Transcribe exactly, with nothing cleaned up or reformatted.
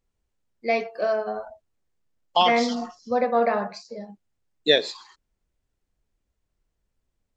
Like, uh, arts. Then what about arts? Yeah. Yes.